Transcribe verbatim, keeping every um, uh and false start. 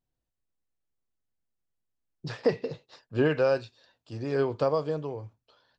Verdade. Queria, eu tava vendo.